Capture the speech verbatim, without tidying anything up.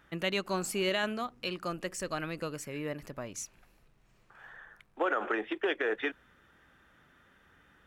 considerando el contexto económico que se vive en este país? Bueno, en principio hay que decir